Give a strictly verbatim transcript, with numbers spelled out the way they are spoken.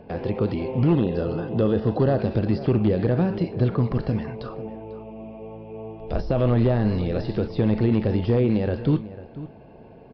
psichiatrico di Blue Needle, dove fu curata per disturbi aggravati del comportamento. Passavano gli anni e la situazione clinica di Jane era tutta